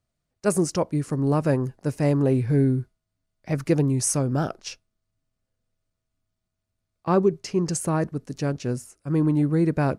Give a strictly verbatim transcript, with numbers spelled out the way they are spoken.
doesn't stop you from loving the family who have given you so much. I would tend to side with the judges. I mean, when you read about